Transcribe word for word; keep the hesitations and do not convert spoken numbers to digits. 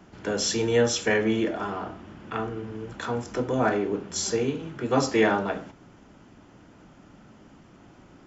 the seniors very uh uncomfortable I would say because they are like